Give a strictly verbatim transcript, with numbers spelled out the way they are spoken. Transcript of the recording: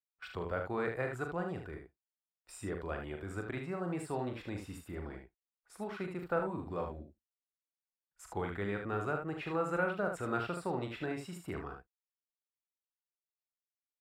Что такое экзопланеты? Все планеты за пределами Солнечной системы. Слушайте вторую главу. Сколько лет назад начала зарождаться наша Солнечная система?